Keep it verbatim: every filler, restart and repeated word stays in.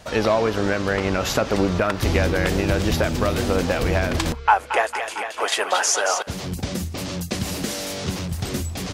Is always remembering, you know, stuff that we've done together and, you know, just that brotherhood that we have. I've got to keep pushing myself.